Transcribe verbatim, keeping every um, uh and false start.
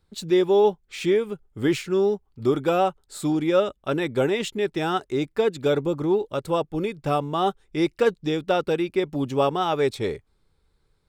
પંચદેવો શિવ, વિષ્ણુ, દુર્ગા, સૂર્ય અને ગણેશને ત્યાં એક જ ગર્ભગૃહ અથવા પુનિત ધામમાં એક જ દેવતા તરીકે પૂજવામાં આવે છે.